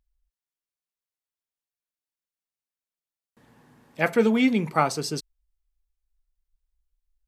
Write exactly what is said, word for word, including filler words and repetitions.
After the weaving process is